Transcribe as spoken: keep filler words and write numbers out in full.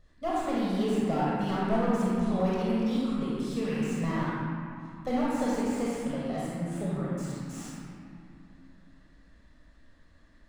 Not many years ago, the umbrella was employed in an equally curious manner, though not so successfully as in former instances.